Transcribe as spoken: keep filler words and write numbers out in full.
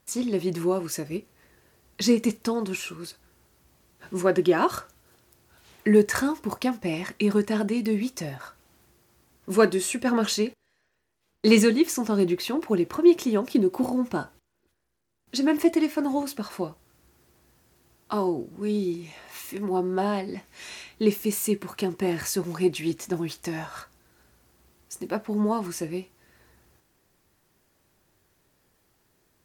la vie de voix, vous savez. J'ai été tant de choses. Voix de gare. Le train pour Quimper est retardé de huit heures. Voix de supermarché. Les olives sont en réduction pour les premiers clients qui ne courront pas. J'ai même fait téléphone rose parfois. Oh oui, fais-moi mal. Les fessées pour Quimper seront réduites dans huit heures. Ce n'est pas pour moi, vous savez.